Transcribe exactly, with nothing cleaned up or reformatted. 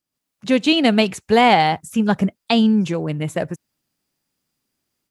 Georgina makes Blair seem like an angel in this episode.